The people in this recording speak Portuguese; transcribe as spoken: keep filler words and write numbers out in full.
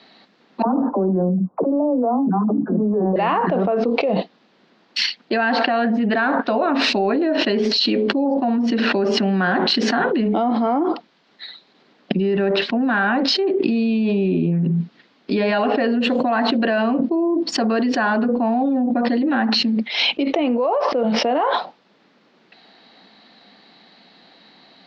Uma folha. Que legal. Nossa, desidrata? Faz o quê? Eu acho que ela desidratou a folha, fez tipo como se fosse um mate, sabe? Aham. Uhum. Virou tipo um mate e... E aí ela fez um chocolate branco saborizado com, com aquele mate. E tem gosto? Será?